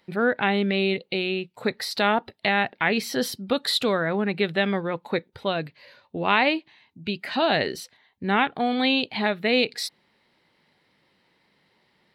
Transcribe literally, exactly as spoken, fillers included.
I made a quick stop at Isis Bookstore. I want to give them a real quick plug. Why? Because not only have they ex-